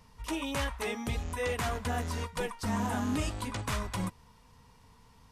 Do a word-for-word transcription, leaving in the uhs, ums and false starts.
अखियां ते मित्तरां दा जी परचा।